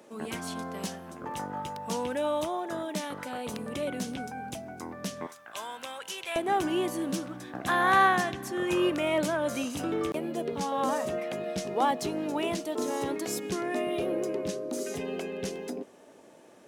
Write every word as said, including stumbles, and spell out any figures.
燃やした炎の中揺れる思い出のリズム熱いメロディー In the park watching winter turn to spring